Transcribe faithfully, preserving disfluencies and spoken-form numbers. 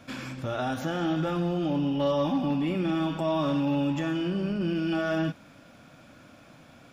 فأثابهم الله بما قالوا جنات